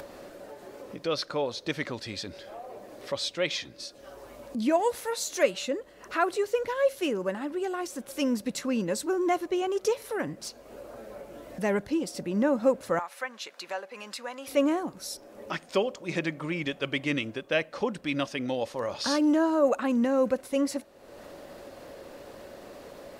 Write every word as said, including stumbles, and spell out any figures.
It does cause difficulties and frustrations. Your frustration? How do you think I feel when I realise that things between us will never be any different? There appears to be no hope for our friendship developing into anything else. I thought we had agreed at the beginning that there could be nothing more for us. I know, I know, but things have...